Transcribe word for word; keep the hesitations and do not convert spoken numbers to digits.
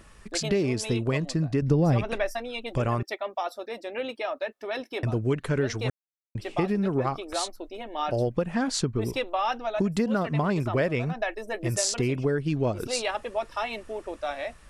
Six days they went and did the like, but on and the woodcutters were hid in the rocks, all but Hassebu, who did not mind wetting and stayed where he was.